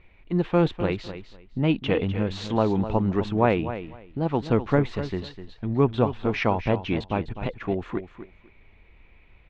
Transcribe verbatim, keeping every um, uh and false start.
In the first place, nature in her slow and ponderous way levels her processes and rubs off her sharp edges by perpetual friction.